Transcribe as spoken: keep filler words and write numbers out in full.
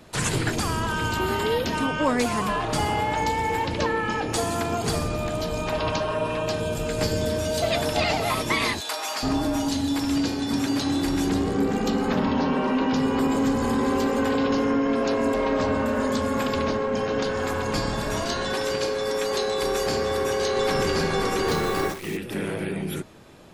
Don't worry, honey.